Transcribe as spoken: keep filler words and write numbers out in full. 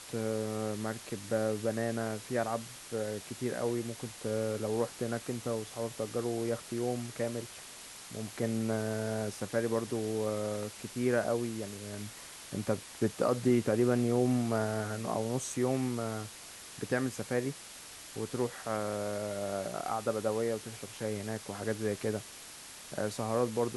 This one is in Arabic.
مركب بنانا، في العاب كتير قوي ممكن ت... لو رحت هناك انت واصحابك تأجروا يخت يوم كامل. ممكن آه، سفاري برضو آه، كتيرة قوي يعني, يعني انت بتقضي تقريبا يوم آه، او نص يوم آه، بتعمل سفاري، وتروح آه، قعدة بدوية وتشرب شاي هناك وحاجات زي كده. آه، سهرات برضو